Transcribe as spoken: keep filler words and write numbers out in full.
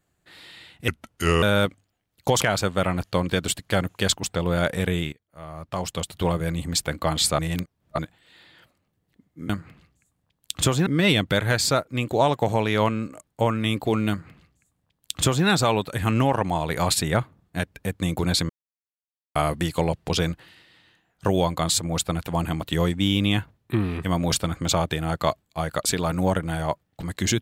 Et, öö, koskee sen verran, että on tietysti käynyt keskusteluja eri äh, taustoista tulevien ihmisten kanssa, niin äh, se on meidän perheessä niin kuin alkoholi on, on niin kuin, se on sinänsä ollut ihan normaali asia, että et niin kuin esimerkiksi äh, viikonloppuisin ruoan kanssa muistan, että vanhemmat joi viiniä. Mm. Ja mä muistan, että me saatiin aika, aika sillain nuorina jo, kun me kysyttiin